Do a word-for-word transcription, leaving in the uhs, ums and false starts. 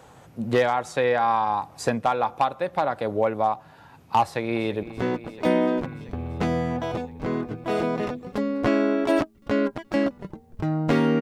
llegarse a sentar las partes para que vuelva a seguir.